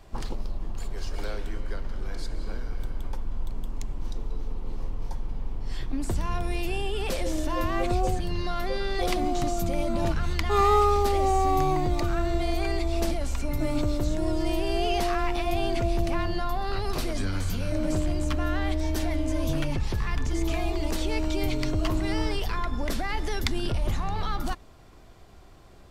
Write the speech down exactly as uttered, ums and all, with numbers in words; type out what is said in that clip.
I guess for now you've got the last laugh. I'm sorry if I seem uninterested or I'm not listening or I'm indifferent. Truly, I ain't got no business here, but since my friends are here, I just came to kick it. But really, I would rather be at home.